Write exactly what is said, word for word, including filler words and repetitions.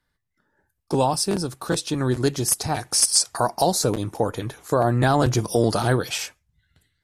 Glosses of Christian religious texts are also important for our knowledge of Old Irish.